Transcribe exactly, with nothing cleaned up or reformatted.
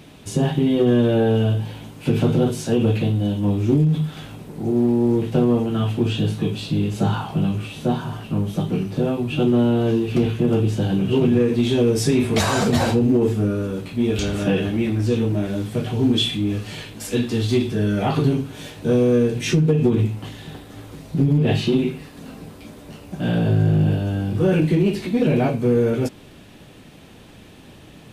الساحلي في الفترات الصعيبة كان موجود وتوا ما نعرفوش اسكو باش يصحح ولا مش يصحح، شنو المستقبل نتاعو، ان شاء الله اللي فيه خير ربي يسهل. هو ديجا سيف والحاكم غموض كبير يعني مازالوا ما فتحوهمش في مسألة تجديد عقدهم. أه شو البلبولي؟ بلبولي عشيري ظهر أه امكانيات كبيرة لعب